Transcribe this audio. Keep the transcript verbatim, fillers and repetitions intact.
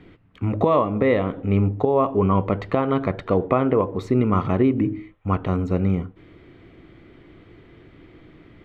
Mkoa wa Mbeya ni mkoa unaopatikana katika upande wa kusini magharibi mwa Tanzania.